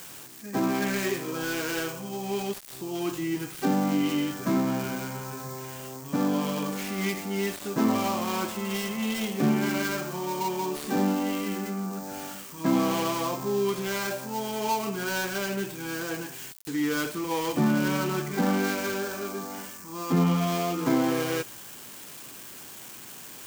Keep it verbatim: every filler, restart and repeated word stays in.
Eile Hospodin přijde a všichni svatí jeho s ním a bude onen den světlo velké.